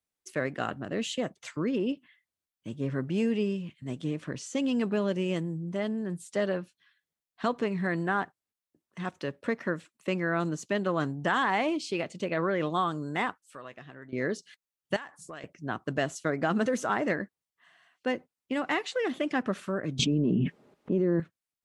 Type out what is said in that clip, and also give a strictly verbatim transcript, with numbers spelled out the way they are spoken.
fairy godmothers. She had three. They gave her beauty and they gave her singing ability. And then instead of helping her not have to prick her finger on the spindle and die, she got to take a really long nap for like a hundred years. That's like not the best fairy godmothers either. But, you know, actually, I think I prefer a genie, either